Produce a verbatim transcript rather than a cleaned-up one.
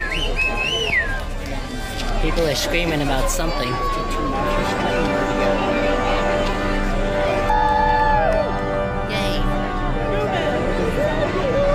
People are screaming about something.